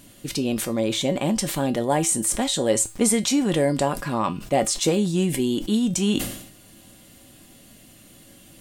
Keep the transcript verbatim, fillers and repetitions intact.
Safety information and to find a licensed specialist, visit Juvederm dot com. That's J U V E D